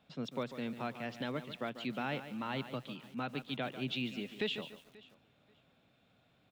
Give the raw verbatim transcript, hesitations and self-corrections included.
On the Sports Gambling Podcast Network is brought to you by MyBookie. MyBookie dot a g is the official